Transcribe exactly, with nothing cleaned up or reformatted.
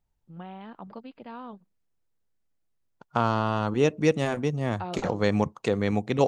Ma á, ông có biết cái đó không? À, biết biết nha, biết nha. Ờ, kiểu về một kiểu về một cái đội